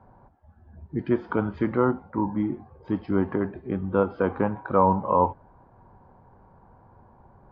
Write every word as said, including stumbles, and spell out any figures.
It is considered to be situated in the Second Crown of